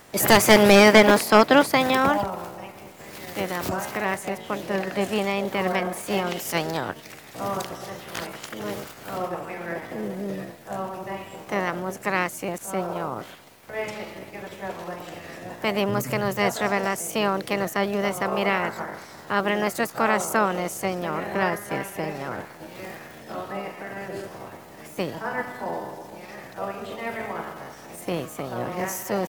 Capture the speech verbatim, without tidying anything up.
Estás en medio de nosotros, Señor. Te damos gracias por tu divina intervención, Señor. Te damos gracias, Señor. Pedimos que nos des revelación, que nos ayudes a mirar. Abre nuestros corazones, Señor. Gracias, Señor. Sí. Sí, Señor Jesús.